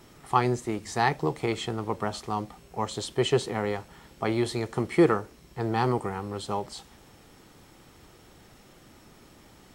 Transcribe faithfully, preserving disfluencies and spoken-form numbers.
finds the exact location of a breast lump or suspicious area by using a computer and mammogram results.